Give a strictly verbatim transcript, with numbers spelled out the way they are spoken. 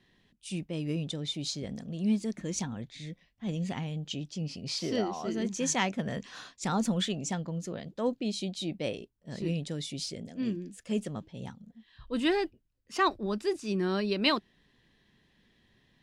具备元宇宙叙事的能力，因为这可想而知它已经是 I N G 进行式了哦，所以接下来可能想要从事影像工作人都必须具备呃元宇宙叙事的能力、嗯、可以怎么培养呢？我觉得像我自己呢也没有